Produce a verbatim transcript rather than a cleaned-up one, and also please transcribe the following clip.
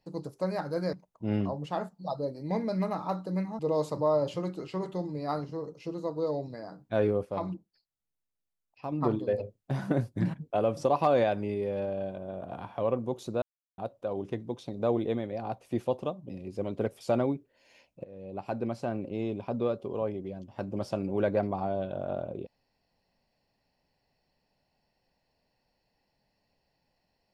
كنت في تانية إعدادي أو امم. مش عارف تانية إعدادي. المهم إن أنا قعدت منها دراسة بقى، شورة شورة أمي يعني، شو- شورة أبويا وأمي يعني. ايوه فاهم. الحمد الحمد الحمد لله. لله. انا بصراحه يعني آه، حوار البوكس ده قعدت، او الكيك بوكسنج ده والام ام اي قعدت فيه فتره، يعني زي ما قلت لك في ثانوي. آه، لحد مثلا ايه، لحد وقت قريب يعني، لحد مثلا اولى جامعه آه،